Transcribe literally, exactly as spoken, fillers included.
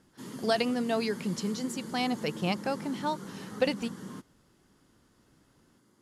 Letting them know your contingency plan if they can't go can help, but at the